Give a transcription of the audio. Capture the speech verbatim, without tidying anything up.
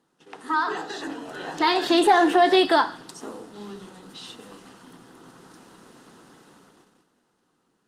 好，来，谁想说这个？